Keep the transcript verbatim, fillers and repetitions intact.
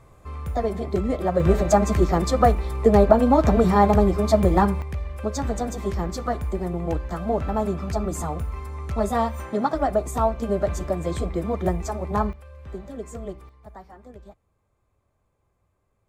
Tại bệnh viện tuyến huyện là bảy mươi phần trăm chi phí khám chữa bệnh từ ngày ba mươi mốt tháng mười hai năm hai nghìn không trăm mười lăm, một trăm phần trăm chi phí khám chữa bệnh từ ngày mùng một tháng một năm hai nghìn không trăm mười sáu. Ngoài ra, nếu mắc các loại bệnh sau thì người bệnh chỉ cần giấy chuyển tuyến một lần trong một năm, tính theo lịch dương lịch và tái khám theo lịch hẹn.